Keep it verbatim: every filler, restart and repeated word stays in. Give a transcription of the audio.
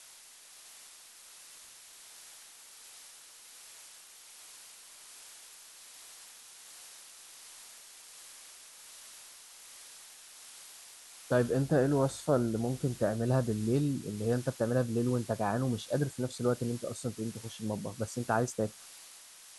طيب انت ايه الوصفة اللي ممكن تعملها بالليل، اللي هي انت بتعملها بالليل وانت جعان ومش قادر في نفس الوقت ان انت اصلا تقوم تخش المطبخ بس انت عايز تاكل؟